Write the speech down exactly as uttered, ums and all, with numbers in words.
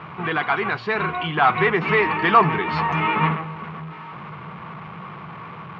De la cadena SER y la B B C de Londres.